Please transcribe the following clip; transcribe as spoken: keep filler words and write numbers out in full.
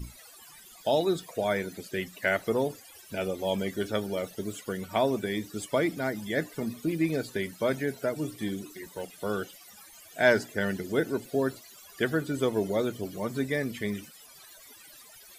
All is quiet at the state capitol, now that lawmakers have left for the spring holidays, despite not yet completing a state budget that was due April first. As Karen DeWitt reports, differences over whether to once again change